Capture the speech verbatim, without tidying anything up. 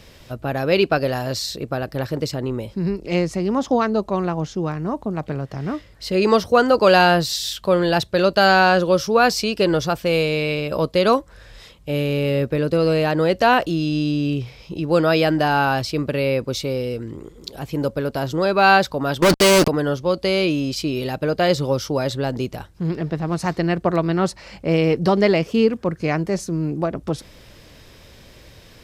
para ver y para que las y para que la gente se anime. Uh-huh. Eh, seguimos jugando con la Gosúa, ¿no? Con la pelota, ¿no? Seguimos jugando con las con las pelotas Gosúa, sí, que nos hace Otero, eh, peloteo de Anoeta, y, y bueno, ahí anda siempre pues eh, haciendo pelotas nuevas, con más bote, con menos bote, y sí, la pelota es Gosúa, es blandita. Uh-huh. Empezamos a tener por lo menos eh, dónde elegir, porque antes, bueno, pues